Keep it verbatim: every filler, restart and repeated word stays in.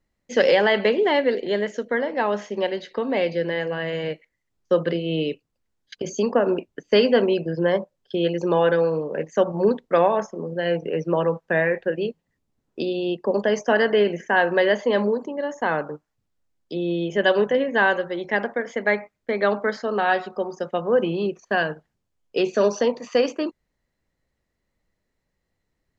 Isso, ela é bem leve e ela é super legal, assim, ela é de comédia, né? Ela é sobre, acho que cinco, ami- seis amigos, né? Que eles moram, eles são muito próximos, né? Eles moram perto ali e conta a história deles, sabe? Mas assim, é muito engraçado. E você dá muita risada, e cada per- você vai pegar um personagem como seu favorito, sabe? Eles são cento e seis tem...